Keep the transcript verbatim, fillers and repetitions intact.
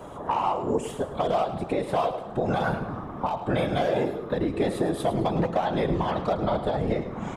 उस राज्य के साथ पुनः अपने नए तरीके से संबंध का निर्माण करना चाहिए।